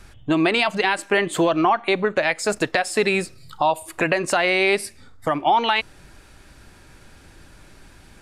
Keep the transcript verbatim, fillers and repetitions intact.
Now, many of the aspirants who are not able to access the test series of Credence I A S from online